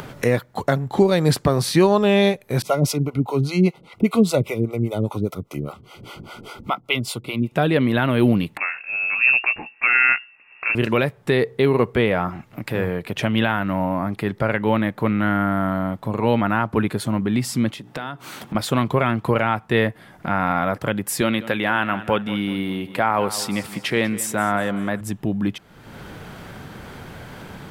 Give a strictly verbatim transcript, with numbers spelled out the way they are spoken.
È ancora in espansione e sarà sempre più così? Che cos'è che rende Milano così attrattiva? Ma penso che in Italia Milano è unica. Virgolette europea che, che c'è a Milano, anche il paragone con, uh, con Roma, Napoli, che sono bellissime città, ma sono ancora ancorate alla tradizione italiana, un po' di caos, inefficienza e mezzi pubblici.